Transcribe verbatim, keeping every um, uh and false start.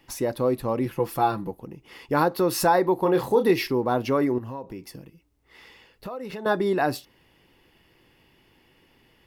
شخصیت‌های تاریخ رو فهم بکنه یا حتی سعی بکنه خودش رو بر جای اونها بگذاره. تاریخ نبیل از